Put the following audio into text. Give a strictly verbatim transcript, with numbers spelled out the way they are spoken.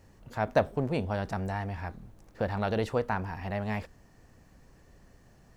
ครับแต่คุณผู้หญิงพอจะจำได้ไหมครับเผื่อทางเราจะได้ช่วยตามหาให้ได้ง่าย